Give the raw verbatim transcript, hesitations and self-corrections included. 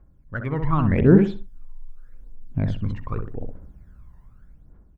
Regular Con Raiders? asked Mister Claypool.